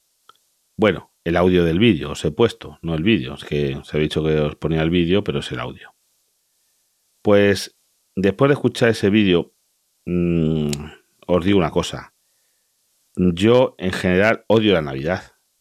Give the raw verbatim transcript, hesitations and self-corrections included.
Bueno, el audio del vídeo os he puesto, no el vídeo. Es que os he dicho que os ponía el vídeo, pero es el audio. Pues después de escuchar ese vídeo, mmm, os digo una cosa. Yo en general odio la Navidad.